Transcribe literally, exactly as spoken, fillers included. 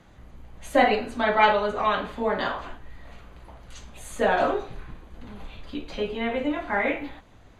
settings my bridle is on for Noah. So keep taking everything apart.